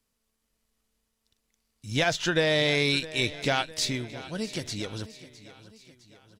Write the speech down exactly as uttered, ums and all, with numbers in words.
Yesterday, it got to, what did it get to yet? Was it